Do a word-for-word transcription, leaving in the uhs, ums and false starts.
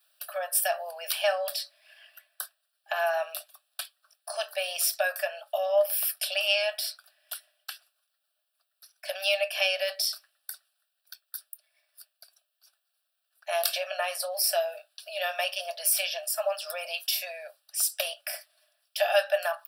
secrets that were withheld um, could be spoken of, cleared, communicated. And Gemini is also, you know, making a decision. Someone's ready to speak, to open up